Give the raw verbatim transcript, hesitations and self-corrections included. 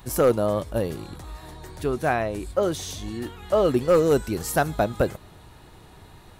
色呢，哎、欸，就在二十二零二二点三版本